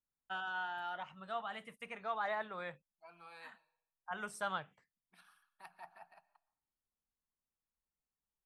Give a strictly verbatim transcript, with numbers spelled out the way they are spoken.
آه راح مجاوب عليه، تفتكر جاوب عليه قال له ايه؟ قال له ايه؟ قال له السمك.